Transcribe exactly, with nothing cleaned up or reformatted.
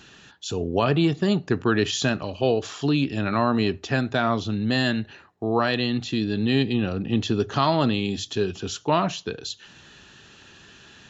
So why do you think the British sent a whole fleet and an army of ten thousand men right into the new, you know, into the colonies to, to squash this?